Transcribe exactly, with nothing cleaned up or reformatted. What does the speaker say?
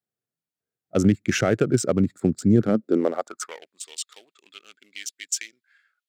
Also nicht gescheitert ist, aber nicht funktioniert hat, denn man hatte zwar Open Source Code unter dem G S P zehn,